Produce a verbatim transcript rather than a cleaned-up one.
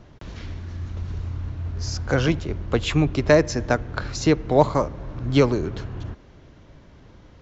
скажите почему китайцы так все плохо делают